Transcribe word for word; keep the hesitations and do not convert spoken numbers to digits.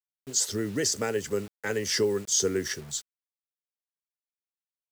through risk management and insurance solutions.